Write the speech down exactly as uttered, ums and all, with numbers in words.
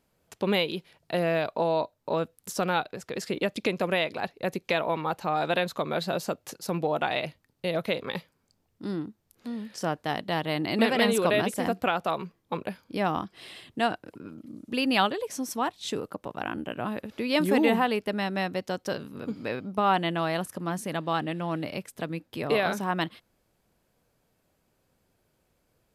på mig. Uh, och, och såna, ska, ska, jag tycker inte om regler. Jag tycker om att ha överenskommelser så att, som båda är, är okej med. Mm. Mm. Så att där, där är en, en men, överenskommelse. Men jo, det är viktigt att prata om, om det. Ja. Nå, blir ni aldrig liksom svartsjuka på varandra då? Du jämförde det här lite med, med vet, att barnen och älskar man sina barnen någon extra mycket och, ja. och så här, men